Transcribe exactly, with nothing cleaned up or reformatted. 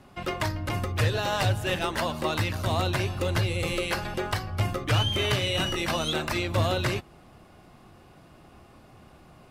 دل از غم ها خالی خالی کنی بیا که اندیوال اندیوالی